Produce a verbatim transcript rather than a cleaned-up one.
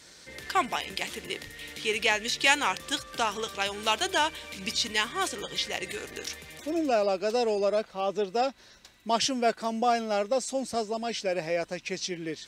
kombayn gətirilib. Yeri gəlmişkən artıq dağlıq rayonlarda da biçinə hazırlıq işləri görülür. Bununla əlaqədar olaraq hazırda maşın və kombaynlarda son sazlama işləri həyata keçirilir.